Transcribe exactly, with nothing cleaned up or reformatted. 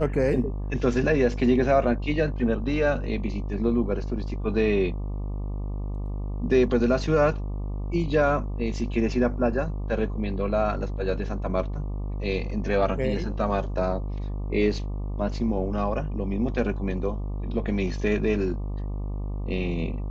Ok, Entonces la idea es que llegues a Barranquilla el primer día, eh, visites los lugares turísticos de, de, pues, de la ciudad y ya eh, si quieres ir a playa, te recomiendo la- las playas de Santa Marta. Eh, entre Barranquilla y ok. Santa Marta es máximo una hora. Lo mismo te recomiendo lo que me diste del, eh,